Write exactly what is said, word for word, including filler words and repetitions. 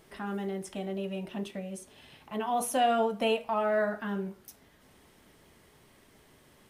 common in Scandinavian countries. And also they are, um,